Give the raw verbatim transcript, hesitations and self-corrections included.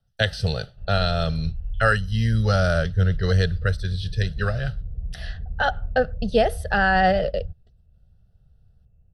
Excellent. Um, are you uh, going to go ahead and prestidigitate Uriah? Uh, uh, yes. Uh,